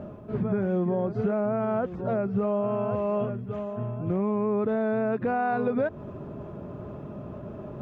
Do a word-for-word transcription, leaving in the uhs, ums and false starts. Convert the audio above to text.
واسط ازا نور قلب